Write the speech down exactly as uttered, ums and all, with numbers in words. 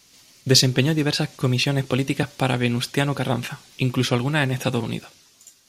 Desempeñó diversas comisiones políticas para Venustiano Carranza, incluso algunas en Estados Unidos.